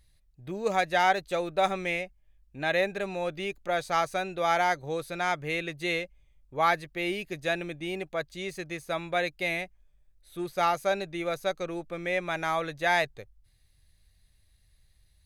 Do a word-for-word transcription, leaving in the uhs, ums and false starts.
दू हजार चौदहमे, नरेन्द्र मोदीक प्रशासन द्वारा घोषणा भेल जे वाजपेयीक जन्मदिन पच्चीस दिसम्बरकेँ सुशासन दिवसक रूपमे मनाओल जायत।